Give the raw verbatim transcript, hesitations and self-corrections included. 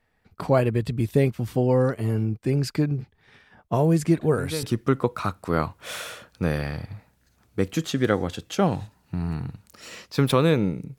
quite a bit to be thankful for, and things could always get worse. 기쁠 것 같고요. 네, 맥주집이라고 하셨죠? 음, 지금 저는